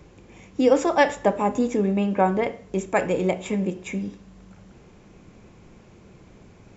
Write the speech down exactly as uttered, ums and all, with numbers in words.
he also urged the party to remain grounded despite the election victory